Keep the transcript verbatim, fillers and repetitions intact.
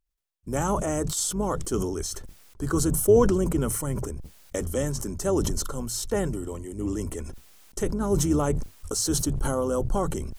Now add SMART to the list, because at Ford Lincoln of Franklin, advanced intelligence comes standard on your new Lincoln. Technology like assisted parallel parking,